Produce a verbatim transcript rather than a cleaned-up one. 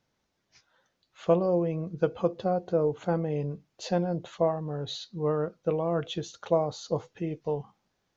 Following the potato famine, tenant farmers were the largest class of people.